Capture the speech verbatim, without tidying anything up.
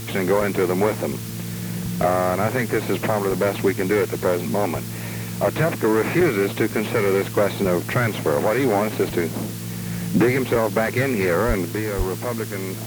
and go into them with them. Uh, and I think this is probably the best we can do at the present moment. Otepka refuses to consider this question of transfer. What he wants is to dig himself back in here and be a Republican